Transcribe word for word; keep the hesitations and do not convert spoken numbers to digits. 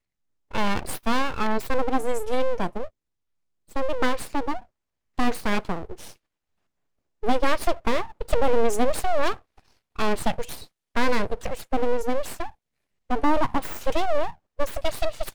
Ee, işte e, sonra biraz izleyeyim dedim. Sonra bir başladım. dört saat olmuş. Ve gerçekten iki bölüm izlemişim ve e, şey üç, aynen iki üç bölüm izlemişim. Ve böyle aşırı iyi. Nasıl geçtiğini hiç